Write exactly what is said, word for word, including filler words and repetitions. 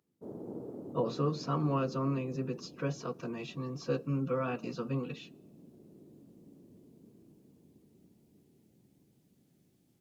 Also, some words only exhibit stress alternation in certain varieties of English.